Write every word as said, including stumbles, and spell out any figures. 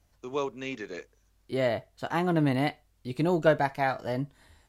The world needed it. Yeah. So hang on a minute. You can all go back out then.